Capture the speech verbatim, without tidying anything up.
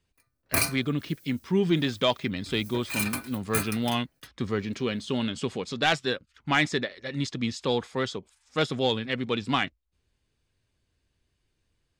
we're going to keep improving this document. So it goes from, you know, version one to version two and so on and so forth. So that's the mindset that, that needs to be installed first of, first of all in everybody's mind.